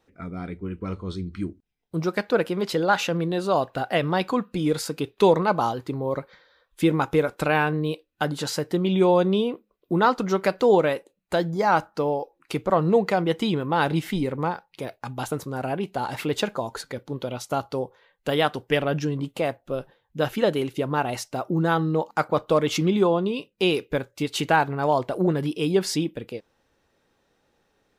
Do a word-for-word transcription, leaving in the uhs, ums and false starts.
a dare quel qualcosa in più. Un giocatore che invece lascia Minnesota è Michael Pierce, che torna a Baltimore, firma per tre anni a diciassette milioni. Un altro giocatore tagliato che però non cambia team ma rifirma, che è abbastanza una rarità, è Fletcher Cox, che appunto era stato tagliato per ragioni di cap da Philadelphia, ma resta un anno a quattordici milioni. E per citarne una volta una di A F C, perché